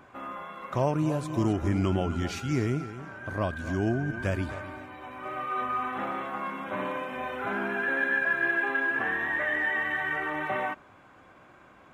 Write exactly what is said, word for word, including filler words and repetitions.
کاری از گروه نمایشی رادیو دری.